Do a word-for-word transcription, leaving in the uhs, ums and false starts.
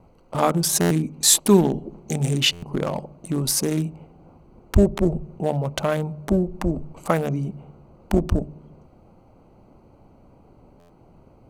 How to say stool in Haitian Creole? You say poupou one more time. Poupou. Finally, poupou.